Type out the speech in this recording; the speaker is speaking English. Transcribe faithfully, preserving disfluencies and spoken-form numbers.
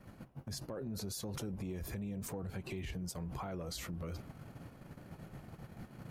The Spartans assaulted the Athenian fortifications on Pylos from both